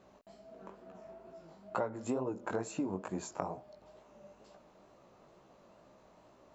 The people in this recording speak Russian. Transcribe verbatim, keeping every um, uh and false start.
как делать красиво кристалл